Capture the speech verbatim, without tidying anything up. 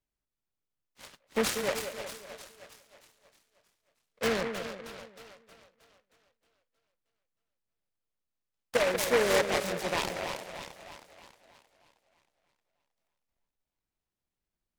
就是，嗯，对，是百分之百的。